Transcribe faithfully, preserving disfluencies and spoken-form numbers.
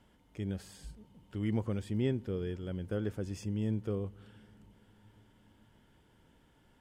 que nos tuvimos conocimiento del lamentable fallecimiento